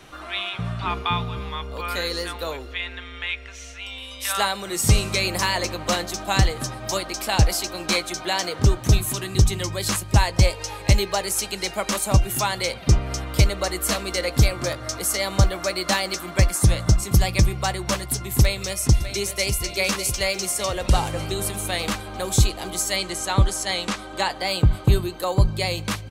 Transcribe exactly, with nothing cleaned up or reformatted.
Okay, let's go. Slime on the scene, getting high like a bunch of pilots. Void the cloud, that shit gon' get you blinded. Blueprint for the new generation, supply that. Anybody seeking their purpose, hope you find it. Can't nobody tell me that I can't rap. They say I'm underrated, I ain't even break a sweat. Seems like everybody wanted to be famous. These days the game is lame, it's all about the views and fame. No shit, I'm just saying the sound the same. God damn, here we go again.